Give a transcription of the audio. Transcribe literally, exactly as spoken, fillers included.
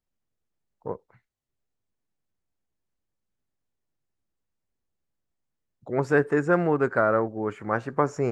Com, com certeza muda, cara, o gosto. Mas, tipo assim.